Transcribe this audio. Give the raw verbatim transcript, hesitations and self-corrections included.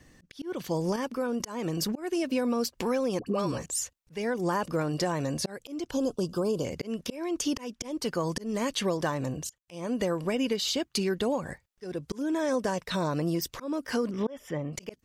Beautiful lab-grown diamonds worthy of your most brilliant moments. Their lab-grown diamonds are independently graded and guaranteed identical to natural diamonds. And they're ready to ship to your door. Go to Blue Nile dot com and use promo code LISTEN to get